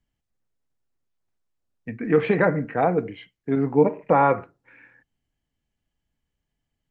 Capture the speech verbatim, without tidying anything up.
Então, eu chegava em casa, bicho, esgotado.